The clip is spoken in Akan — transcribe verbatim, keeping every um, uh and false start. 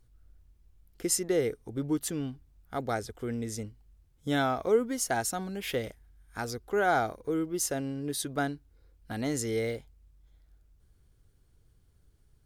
kesi dɛ obi botum abɔ adzekor ne dzin. Nya ɔrebisa asɛm no hwɛ adzekor a ɔrebisa no suban na ne ndzeyɛɛ.